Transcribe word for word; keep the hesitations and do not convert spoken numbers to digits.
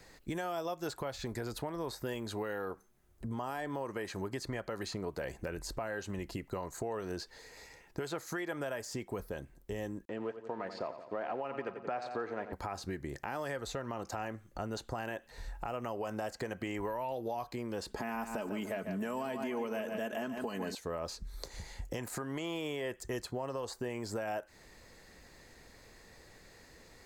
You know, I love this question because it's one of those things where my motivation, what gets me up every single day, that inspires me to keep going forward is there's a freedom that I seek within and, and with, for myself, right? I want to be the best version I can possibly be. I only have a certain amount of time on this planet. I don't know when that's going to be. We're all walking this path that we have no idea where that, that endpoint is for us. And for me, it's it's one of those things that